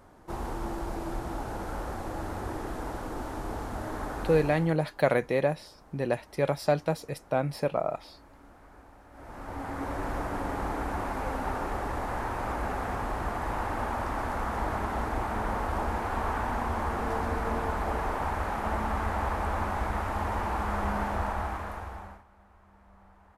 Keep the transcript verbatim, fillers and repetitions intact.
Todo el año las carreteras de las tierras altas están cerradas.